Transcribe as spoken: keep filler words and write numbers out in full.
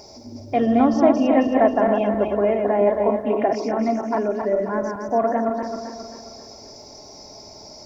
El no seguir el tratamiento puede traer complicaciones a los demás órganos.